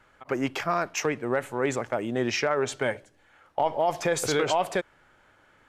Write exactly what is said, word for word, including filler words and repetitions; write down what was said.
But you can't treat the referees like that. You need to show respect. I've, I've tested Especially it. I've tested